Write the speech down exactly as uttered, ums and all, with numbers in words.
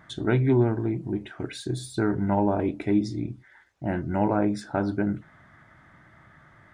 So regularly with her sister Nolai Casey and Nolai's husband